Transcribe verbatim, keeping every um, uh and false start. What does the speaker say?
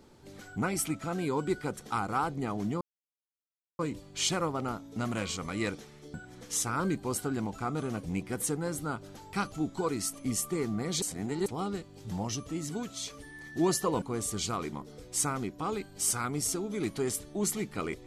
Najslikaniji objekat, a radnja u njoj šerovana na mrežama, jer sami postavljamo kamere, nikad se ne zna kakvu korist iz te neželjene slave možete izvući. Uostalom, koje se žalimo, sami pali, sami se ubili, to jest uslikali.